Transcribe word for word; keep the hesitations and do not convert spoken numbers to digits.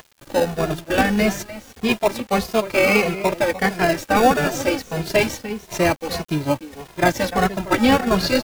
con buenos planes y por supuesto que el corte de caja de esta hora, seis con seis, sea positivo. Gracias por acompañarnos.